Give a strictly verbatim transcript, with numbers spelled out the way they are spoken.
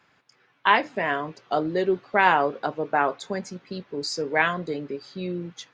I found a little crowd of about twenty people surrounding the huge